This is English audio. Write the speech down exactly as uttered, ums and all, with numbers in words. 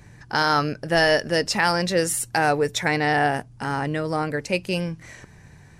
Um, the the challenges uh, with China uh, no longer taking